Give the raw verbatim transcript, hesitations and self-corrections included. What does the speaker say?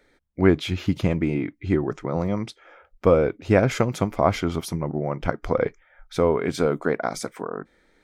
which he can be here with Williams, but he has shown some flashes of some number one type play. So it's a great asset for